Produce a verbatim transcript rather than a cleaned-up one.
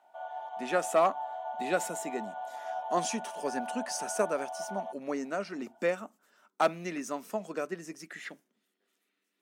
Déjà ça, déjà ça c'est gagné. Ensuite, troisième truc, ça sert d'avertissement. Au Moyen-Âge, les pères amenaient les enfants regarder les exécutions.